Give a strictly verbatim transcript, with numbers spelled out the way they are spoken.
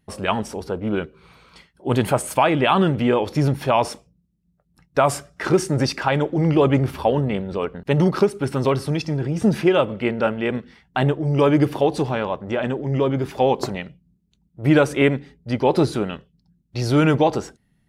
lernst aus der Bibel. Und in Vers zwei lernen wir aus diesem Vers, dass Christen sich keine ungläubigen Frauen nehmen sollten. Wenn du Christ bist, dann solltest du nicht den Riesenfehler begehen in deinem Leben, eine ungläubige Frau zu heiraten, dir eine ungläubige Frau zu nehmen. Wie das eben die Gottessöhne, die Söhne Gottes,